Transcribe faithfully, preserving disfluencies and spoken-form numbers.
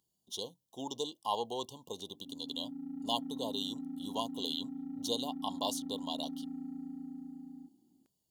ച്ച് കൂടുതൽ അവബോധം പ്രചരിപ്പിക്കുന്നതിന് നാട്ടുകാരെയും യുവാക്കളെയും ജല അംബാസിഡർമാരാക്കി.